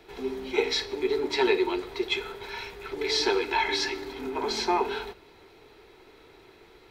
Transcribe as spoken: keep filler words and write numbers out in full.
Yes, but you didn't tell anyone, did you? It would be so embarrassing. Not a soul.